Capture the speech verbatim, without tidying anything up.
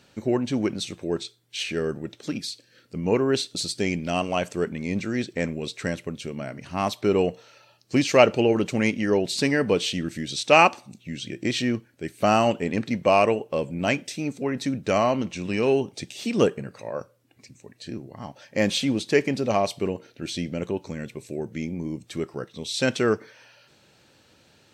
According to witness reports shared with the police, the motorist sustained non-life-threatening injuries and was transported to a Miami hospital. Police tried to pull over the twenty-eight-year-old singer, but she refused to stop. Usually an issue. They found an empty bottle of nineteen forty-two Dom Julio tequila in her car. nineteen forty-two, wow. And she was taken to the hospital to receive medical clearance before being moved to a correctional center.